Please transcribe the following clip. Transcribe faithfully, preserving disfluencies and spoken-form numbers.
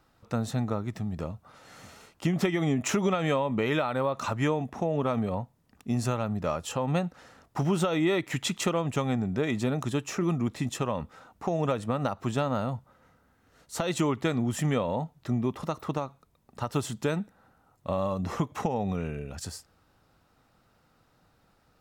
같다는 생각이 듭니다. 김태경님, 출근하며 매일 아내와 가벼운 포옹을 하며 인사를 합니다. 처음엔 부부 사이에 규칙처럼 정했는데 이제는 그저 출근 루틴처럼 포옹을 하지만 나쁘지 않아요. 사이 좋을 땐 웃으며 등도 토닥토닥 다퉜을 땐 어, 노릇포옹을 하셨어요.